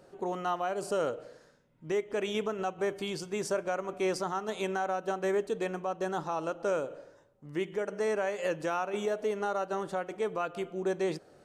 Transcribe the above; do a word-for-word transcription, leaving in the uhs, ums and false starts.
Corona virus ਦੇ ਕਰੀਬ नब्बे फीसदी सरगर्म केस हैं। इन्हां राज्यों के विच दिन ब दिन हालत विगड़ते रहे जा रही है, तो इन्हां राज्यों को छड्ड के बाकी पूरे देश